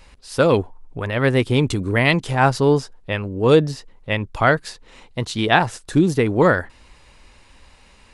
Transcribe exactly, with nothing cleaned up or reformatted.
So, whenever they came to grand castles and woods and parks, and she asked whose they were,